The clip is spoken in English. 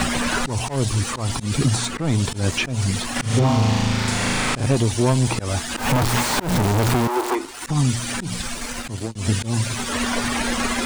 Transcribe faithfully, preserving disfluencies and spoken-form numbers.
were horribly frightened and strained to their chains. The head of one killer must certainly have been within five feet of one of the dogs.